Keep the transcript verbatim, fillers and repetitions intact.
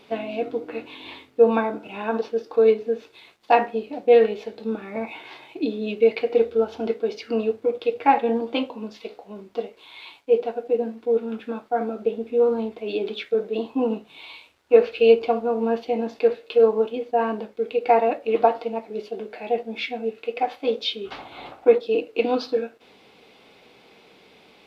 da época, ver o mar bravo, essas coisas, sabe, a beleza do mar, e ver que a tripulação depois se uniu, porque, cara, não tem como ser contra. Ele tava pegando por um de uma forma bem violenta, e ele, tipo, é bem ruim. Eu fiquei, tem algumas cenas que eu fiquei horrorizada, porque, cara, ele bateu na cabeça do cara no chão e eu fiquei cacete, porque ele mostrou...